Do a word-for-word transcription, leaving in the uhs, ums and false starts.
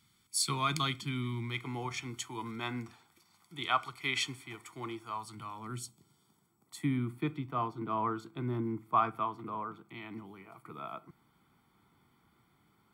So I'd like to make a motion to amend the application fee of twenty thousand dollars to fifty thousand dollars and then five thousand dollars annually after that.